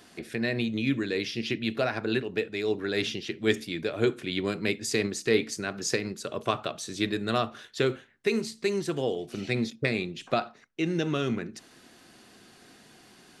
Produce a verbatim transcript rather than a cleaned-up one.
If in any new relationship, you've got to have a little bit of the old relationship with you, that hopefully you won't make the same mistakes and have the same sort of fuck ups as you did in the last. So things things evolve and things change, but in the moment,